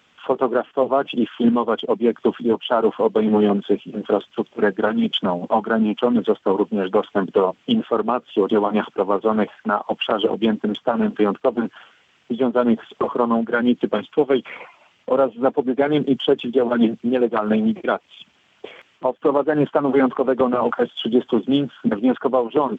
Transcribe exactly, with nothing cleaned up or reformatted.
fotografować i filmować obiektów i obszarów obejmujących infrastrukturę graniczną. Ograniczony został również dostęp do informacji o działaniach prowadzonych na obszarze objętym stanem wyjątkowym związanych z ochroną granicy państwowej oraz zapobieganiem i przeciwdziałaniem nielegalnej migracji. O wprowadzenie stanu wyjątkowego na okres trzydziestu dni wnioskował rząd